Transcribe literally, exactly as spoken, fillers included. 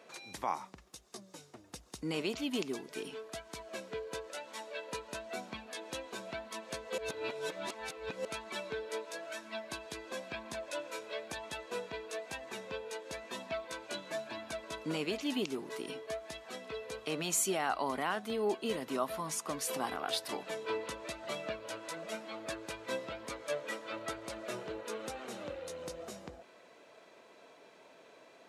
dva. Nevidljivi ljudi. Nevidljivi ljudi. Emisija o radiju i radiofonskom stvaralaštvu.